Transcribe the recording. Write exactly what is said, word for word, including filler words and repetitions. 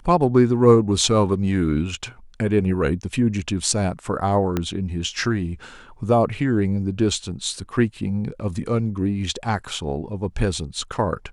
Probably the road was seldom used. At any rate, the fugitive sat for hours in his tree, without hearing in the distance the creaking of the ungreased axle of a peasant's cart.